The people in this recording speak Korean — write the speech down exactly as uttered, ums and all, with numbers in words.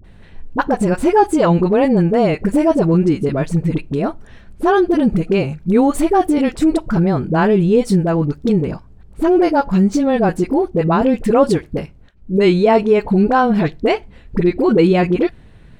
아까 제가 세 가지 언급을 했는데 그 세 가지가 뭔지 이제 말씀드릴게요. 사람들은 되게 요 세 가지를 충족하면 나를 이해해준다고 느낀대요. 상대가 관심을 가지고 내 말을 들어줄 때, 내 이야기에 공감할 때, 그리고 내 이야기를